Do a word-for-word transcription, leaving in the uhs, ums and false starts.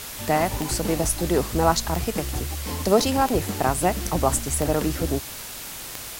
Té působí ve studiu Chmelař architekti. Tvoří hlavně v Praze, oblasti severovýchodní